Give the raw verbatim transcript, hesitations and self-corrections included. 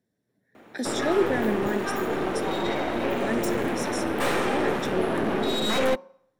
As Charlie Brown and Linus leave the hospital, Linus asks, "Why, Charlie Brown?"